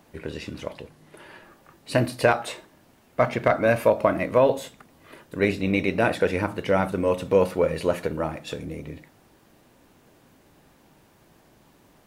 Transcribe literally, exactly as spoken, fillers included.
position throttle. Centre tapped battery pack there, four point eight volts. The reason you needed that is because you have to drive the motor both ways, left and right, so you needed